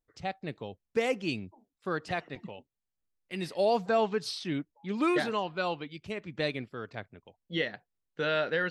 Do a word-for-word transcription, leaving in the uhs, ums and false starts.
technical, begging for a technical in his all velvet suit. You lose yes. an all velvet. You can't be begging for a technical. Yeah. The there was